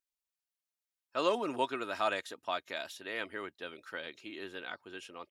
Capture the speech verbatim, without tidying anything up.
Hello and welcome to the How to Exit podcast. Today I'm here with Devin Craig. He is an acquisition